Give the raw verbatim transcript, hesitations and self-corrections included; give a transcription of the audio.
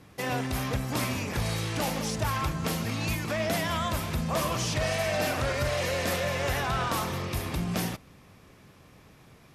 If we don't stop believing, oh Sharon.